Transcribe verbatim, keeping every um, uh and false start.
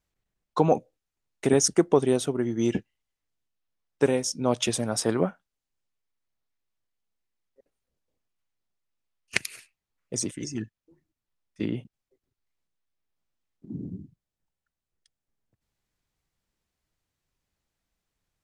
¿Cómo crees que podría sobrevivir tres noches en la selva? Es difícil, sí.